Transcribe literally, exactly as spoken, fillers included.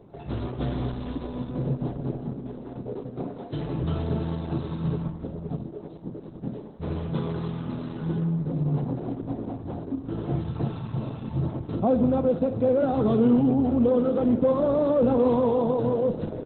Alguna vez se quebraba de un organizó la voz.